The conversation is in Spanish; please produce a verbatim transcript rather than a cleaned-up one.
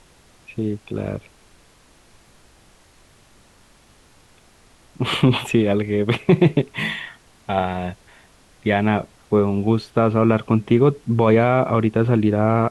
Sí, claro. Sí, al jefe. Ah, Diana, fue un gustazo hablar contigo. Voy a ahorita salir a,